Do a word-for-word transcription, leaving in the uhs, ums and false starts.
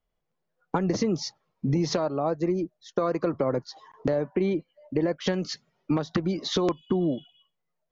And since these are largely historical products, their predilections must be so too.